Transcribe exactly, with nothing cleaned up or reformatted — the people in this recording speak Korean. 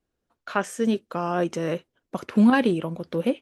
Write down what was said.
갔으니까 이제 막 동아리 이런 것도 해?